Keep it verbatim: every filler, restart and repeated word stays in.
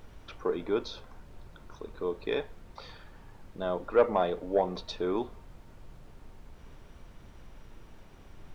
It's pretty good. Click OK. Now grab my wand tool